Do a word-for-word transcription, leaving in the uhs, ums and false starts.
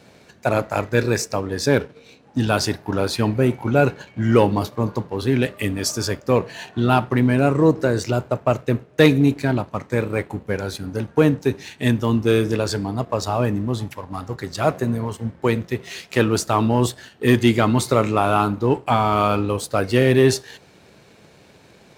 tratar de restablecer la circulación vehicular lo más pronto posible en este sector. La primera ruta es la parte técnica, la parte de recuperación del puente, en donde desde la semana pasada venimos informando que ya tenemos un puente que lo estamos, eh, digamos, trasladando a los talleres.